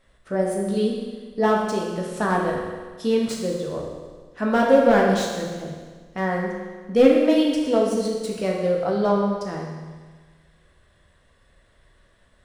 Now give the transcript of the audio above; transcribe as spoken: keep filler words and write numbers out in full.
Presently, Loveday, the father, came to the door. Her mother vanished with him, and they remained closeted together a long time.